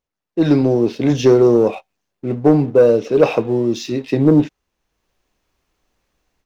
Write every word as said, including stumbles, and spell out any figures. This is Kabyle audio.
الموت، الجروح، البومبات، الحبوس في منفى.